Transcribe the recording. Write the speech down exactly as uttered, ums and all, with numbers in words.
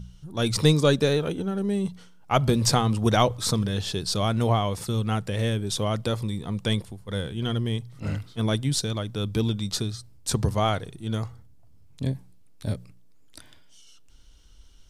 like things like that. Like, you know what I mean? I've been times without some of that shit, so I know how it feel not to have it. So I definitely, I'm thankful for that. You know what I mean? Nice. And like you said, like the ability to to provide it. You know? Yeah. Yep.